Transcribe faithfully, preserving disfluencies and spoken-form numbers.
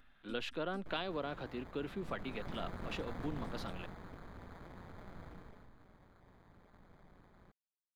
लश्करान कांय वरांखातीर कर्फ्यू फाटीं घेतला अशें अब्बून म्हाका सांगलें.